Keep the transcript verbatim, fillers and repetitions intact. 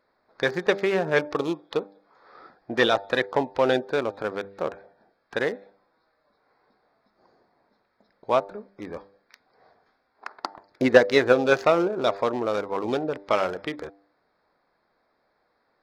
que si te fijas es el producto de las tres componentes de los tres vectores. tres, cuatro y dos. Y de aquí es de donde sale la fórmula del volumen del paralelepípedo.